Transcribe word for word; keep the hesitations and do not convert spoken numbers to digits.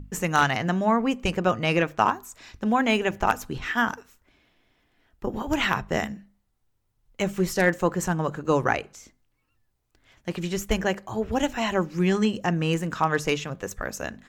focusing on it. And the more we think about negative thoughts, the more negative thoughts we have. But what would happen if we started focusing on what could go right? Like if you just think like, oh, what if I had a really amazing conversation with this person?